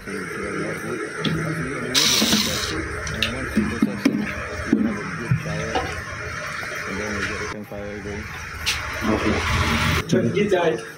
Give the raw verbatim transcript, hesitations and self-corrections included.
So you feel a lot of wood. Once you get the wood, that's it. And once you process it, you will have a good fire. And then we get the campfire going. Okay.